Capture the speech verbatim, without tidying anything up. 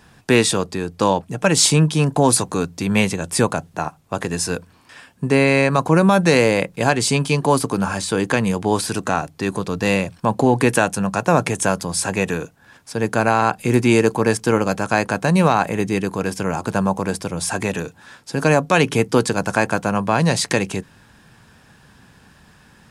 米省というとやっぱり心筋梗塞ってイメージが強かったわけです。で、まあ、これまでやはり心筋梗塞の発症をいかに予防するかということで、まあ、高血圧の方は血圧を下げる。それから エルディーエル コレステロールが高い方には エルディーエル コレステロール、悪玉コレステロールを下げる。それからやっぱり血糖値が高い方の場合にはしっかり血